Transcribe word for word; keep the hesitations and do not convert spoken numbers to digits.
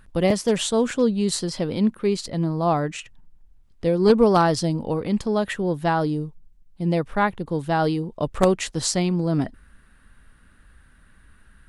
But as their social uses have increased and enlarged, their liberalizing or intellectual value and their practical value approach the same limit.